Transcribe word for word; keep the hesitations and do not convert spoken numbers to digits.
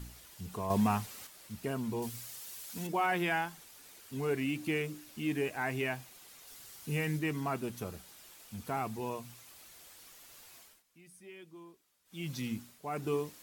nke ọma. Nke mbụ, ngwaahịa nwere ike ire ahịa ihe ndị mmadụ chọrọ. Nke abụọ, isi ego iji kwado